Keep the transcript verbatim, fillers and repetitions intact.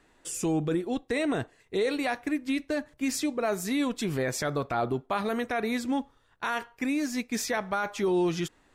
Sobre o tema, ele acredita que se o Brasil tivesse adotado o parlamentarismo, a crise que se abate hoje